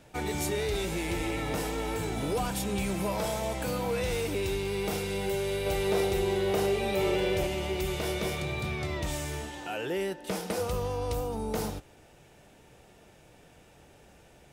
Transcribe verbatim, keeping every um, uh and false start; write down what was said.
Watching you walk away, I let you go.